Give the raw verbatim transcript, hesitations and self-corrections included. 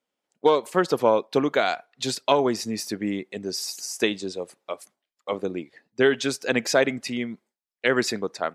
Well, first of all, Toluca just always needs to be in the stages of, of, of the league. They're just an exciting team every single time.